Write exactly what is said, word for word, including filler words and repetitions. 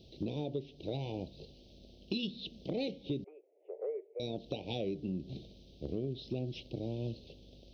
Knabe sprach, ich breche dich, Röte auf der Heiden. Röslein sprach,